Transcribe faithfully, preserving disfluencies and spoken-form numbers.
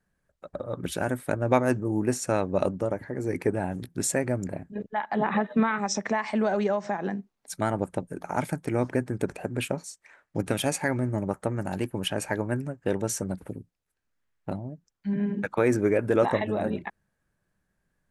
آه، مش عارف، انا ببعد ولسه بقدرك حاجه زي كده يعني، بس هي جامده يعني. لا لا، هسمعها، شكلها حلو قوي اه فعلا. اسمع، انا بطمن، عارفه انت اللي هو بجد انت بتحب شخص وانت مش عايز حاجه منه، انا بطمن عليك ومش عايز حاجه منك غير بس انك ترد. فاهم؟ ده مم. كويس بجد، لا لا حلو طمني قوي. عليك.